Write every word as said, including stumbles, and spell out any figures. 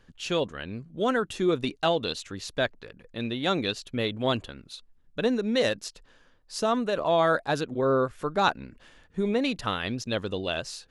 children, one or two of the eldest respected, and the youngest made wantons. But in the midst, some that are, as it were, forgotten, who many times, nevertheless,